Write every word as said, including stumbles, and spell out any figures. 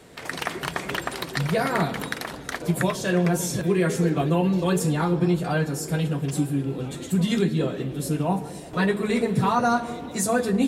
Ja, die Vorstellung das wurde ja schon übernommen. neunzehn Jahre bin ich alt, das kann ich noch hinzufügen und studiere hier in Düsseldorf. Meine Kollegin Carla ist heute nicht